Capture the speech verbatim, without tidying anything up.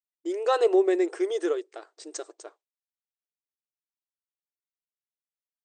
인간의 몸에는 금이 들어있다. 진짜 가짜.